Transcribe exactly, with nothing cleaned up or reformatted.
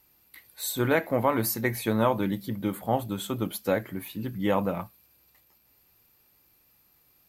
Cela convainc le sélectionneur de l'équipe de France de saut d'obstacles Philippe Guerdat.